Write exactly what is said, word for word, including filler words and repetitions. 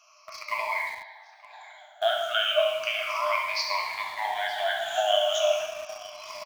Hopefully I'll get her on this time. Otherwise, like, miles on.